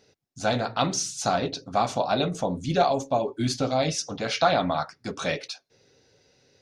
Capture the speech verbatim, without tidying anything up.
Seine Amtszeit war vor allem vom Wiederaufbau Österreichs und der Steiermark geprägt.